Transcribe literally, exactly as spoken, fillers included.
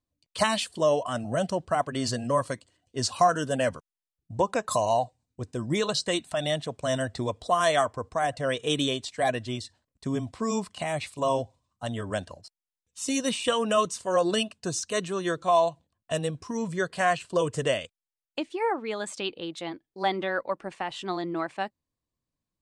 Cash flow on rental properties in Norfolk is harder than ever. Book a call with the Real Estate Financial Planner to apply our proprietary eighty-eight strategies to improve cash flow on your rentals. See the show notes for a link to schedule your call and improve your cash flow today. If you're a real estate agent, lender, or professional in Norfolk,